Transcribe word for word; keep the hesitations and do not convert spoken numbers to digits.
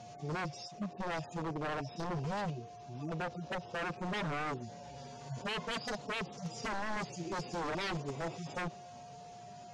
Grande criação de gravação horrível, não dá para passar com barulho. Então, eu peço a todos que se esse áudio, vai ficar